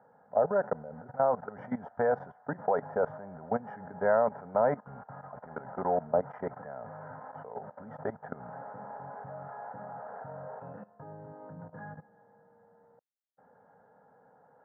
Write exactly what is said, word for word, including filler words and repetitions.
I recommend it. Now that the machine's passed its pre-flight testing, the wind should go down tonight, and I'll give it a good old night shakedown. So please stay tuned.